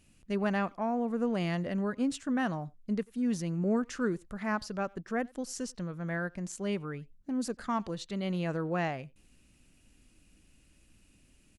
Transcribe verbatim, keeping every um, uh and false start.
They went out all over the land and were instrumental in diffusing more truth perhaps about the dreadful system of American slavery than was accomplished in any other way.